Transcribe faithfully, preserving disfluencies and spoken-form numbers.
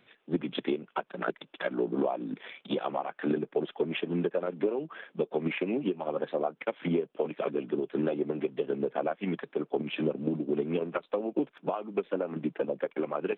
ዝግጅቴን አጠናቅቄያለሁ ብሏል። የአማራ ክልል ፖሊስ ኮሚሽን እንደተናገረው በኮሚሽኑ የማህበረሰብ አቀፍ የፖሊስ አገልግሎትና የመንገድ ደህንነት ኃላፊ ምክትል ኮሚሽነር ሙሉ ወለኛው እንዳስታወቁት በዓሉ በሰላም እንዲጠናቀቅ ለማድረግ